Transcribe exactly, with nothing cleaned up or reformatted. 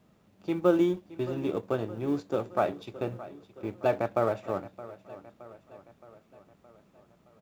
Kimberly recently opened a new Stir Fried Chicken with Black Pepper restaurant.